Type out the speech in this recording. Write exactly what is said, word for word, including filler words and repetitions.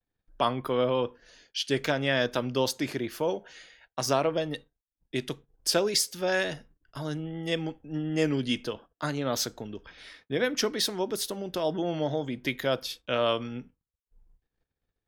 punkového štekania, je tam dosť tých riffov a zároveň je to celistvé, ale nemu, nenudí to ani na sekundu. Neviem, čo by som vôbec tomuto albumu mohol vytýkať. Um,